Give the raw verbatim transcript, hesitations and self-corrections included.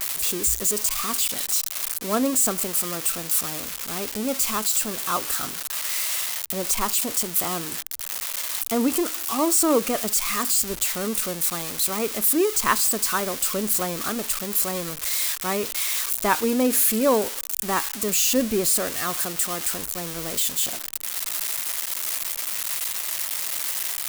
piece is attachment. Wanting something from our twin flame, right? Being attached to an outcome, an attachment to them. And we can also get attached to the term twin flames, right? If we attach the title twin flame, I'm a twin flame, right? That we may feel that there should be a certain outcome to our twin flame relationship.